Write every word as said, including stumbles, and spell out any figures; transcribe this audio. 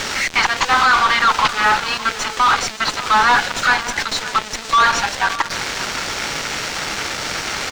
Esaten dago egunero kopiarri ingotzeko ezinbestekoa da euskal instituzio politikoa izatea.